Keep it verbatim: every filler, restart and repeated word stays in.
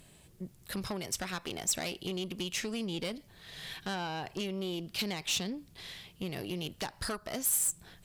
components for happiness, right? You need to be truly needed. Uh, you need connection. You know, you need that purpose.